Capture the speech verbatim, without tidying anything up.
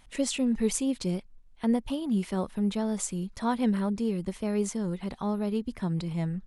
Tristram perceived it, and the pain he felt from jealousy taught him how dear the fairy's ode had already become to him.